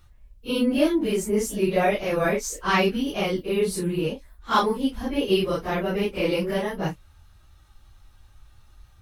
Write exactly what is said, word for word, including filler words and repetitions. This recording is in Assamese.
ইণ্ডিয়ান বিজনেছ লিডাৰ এৱাৰ্ডছ আই বি এল এৰ জুৰীয়ে সামূহিকভাৱে এই বঁটাৰ বাবে তেলেংগানাক বাছনি